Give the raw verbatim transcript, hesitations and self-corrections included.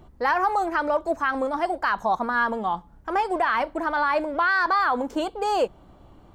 แล้วถ้ามึงทำรถกูพังมึงต้องให้กูกราบขอขมามึงเหรอทำไมให้กูด่าให้กูทำอะไรมึงบ้าเปล่ามึงคิดดิ